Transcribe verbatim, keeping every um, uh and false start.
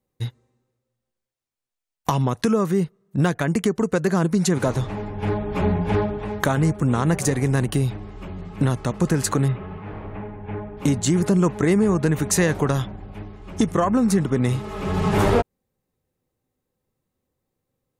ఆ మత్తులో అవి నా కంటికి ఎప్పుడు పెద్దగా అనిపించేవి కాదు. కానీ ఇప్పుడు నాన్నకి జరిగిన దానికి నా తప్పు తెలుసుకుని ఈ జీవితంలో ప్రేమే వద్దని ఫిక్స్ అయ్యా కూడా ఈ ప్రాబ్లమ్స్ ఏంటి పిన్ని?